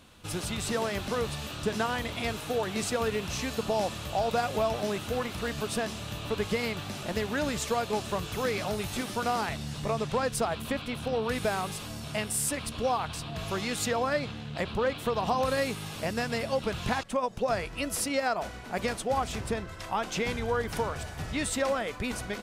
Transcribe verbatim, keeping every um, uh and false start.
As U C L A improves to nine and four. U C L A didn't shoot the ball all that well, only forty-three percent for the game, and they really struggled from three, only two for nine. But on the bright side, fifty-four rebounds and six blocks for U C L A, a break for the holiday, and then they open Pac twelve play in Seattle against Washington on January first. U C L A beats